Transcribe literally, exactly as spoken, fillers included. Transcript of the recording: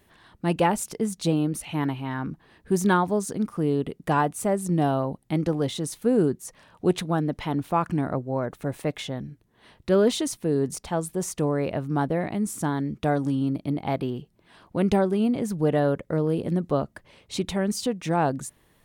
My guest is James Hanaham, whose novels include God Says No and Delicious Foods, which won the PEN/Faulkner Award for fiction. Delicious Foods tells the story of mother and son Darlene and Eddie. When Darlene is widowed early in the book, she turns to drugs